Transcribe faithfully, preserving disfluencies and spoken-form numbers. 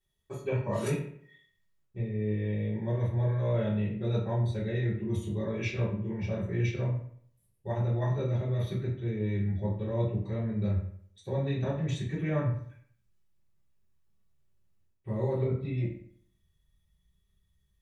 بس ضحكوا عليه. إيه، مرة في مرة يعني بدأت معاهم سجاير، ادوله السيجارة يشرب، ادوله مش عارف ايه يشرب. واحدة بواحدة دخل بقى في سكة إيه، المخدرات والكلام من ده. بس طبعا دي انت عارف دي مش سكته يعني. فهو دلوقتي